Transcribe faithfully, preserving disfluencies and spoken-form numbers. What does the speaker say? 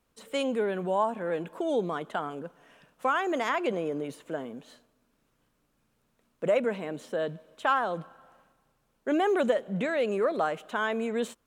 finger in water and cool my tongue, for I am in agony in these flames. But Abraham said, Child, remember that during your lifetime you received